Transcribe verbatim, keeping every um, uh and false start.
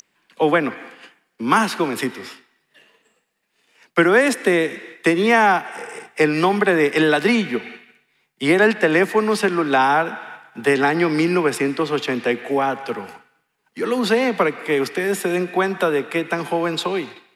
O bueno, más jovencitos. Pero este tenía el nombre de El Ladrillo y era el teléfono celular del año mil novecientos ochenta y cuatro. Yo lo usé para que ustedes se den cuenta de qué tan joven soy.